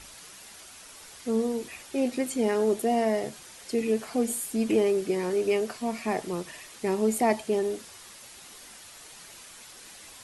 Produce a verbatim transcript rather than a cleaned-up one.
嗯，因为之前我在就是靠西边一点，然后那边靠海嘛，然后夏天